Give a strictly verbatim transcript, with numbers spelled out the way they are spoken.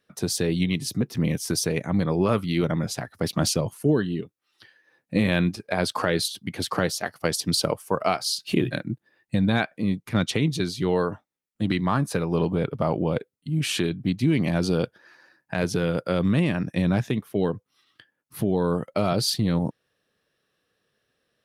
to say, you need to submit to me. It's to say, I'm going to love you and I'm going to sacrifice myself for you. And as Christ, because Christ sacrificed himself for us. Huge. And, and that kind of changes your maybe mindset a little bit about what you should be doing as a, as a, a man. And I think for, for us, you know,